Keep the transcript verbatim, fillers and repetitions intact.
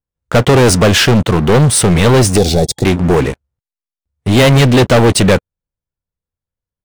которая с большим трудом сумела сдержать крик боли. «Я не для того тебя